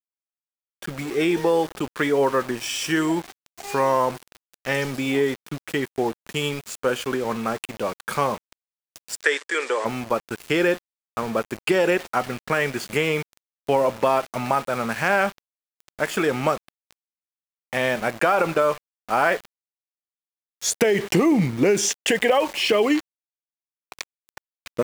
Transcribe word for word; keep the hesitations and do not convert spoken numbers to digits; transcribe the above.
to be able to pre-order this shoe from N B A two K fourteen, especially on Nike dot com. Stay tuned though, I'm about to hit it, I'm about to get it. I've been playing this game for about a month and a half, actually a month, and I got him though. Alright, stay tuned, let's check it out, shall we?